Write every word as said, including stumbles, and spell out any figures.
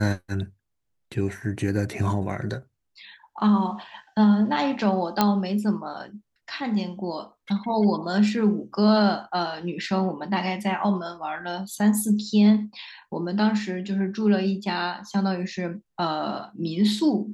嗯，就是觉得挺好玩儿的。哦，嗯、那一种我倒没怎么看见过。然后我们是五个呃女生，我们大概在澳门玩了三四天。我们当时就是住了一家相当于是呃民宿，